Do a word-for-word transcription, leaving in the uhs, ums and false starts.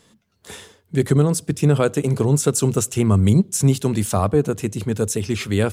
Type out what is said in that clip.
Wir kümmern uns, Bettina, heute im Grundsatz um das Thema Mint, nicht um die Farbe. Da täte ich mir tatsächlich schwer,